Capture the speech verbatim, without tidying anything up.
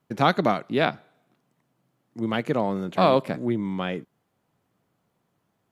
To talk about, yeah. We might get all in the tournament. Oh, okay. We might.